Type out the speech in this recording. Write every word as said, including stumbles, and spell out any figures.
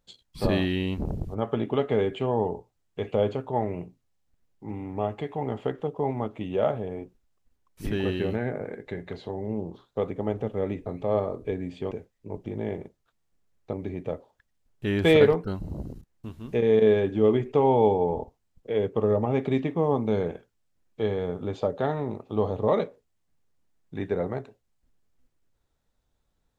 O sea, Sí, una película que de hecho está hecha con, más que con efectos, con maquillaje y sí. cuestiones eh, que, que son prácticamente realistas, tanta edición, no tiene tan digital. Pero Exacto. Ujú. eh, yo he visto eh, programas de críticos donde eh, le sacan los errores, literalmente.